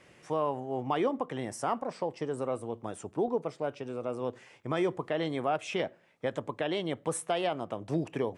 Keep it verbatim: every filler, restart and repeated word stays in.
В моем поколении сам прошел через развод, моя супруга прошла через развод, и мое поколение вообще, это поколение постоянно там двух-трех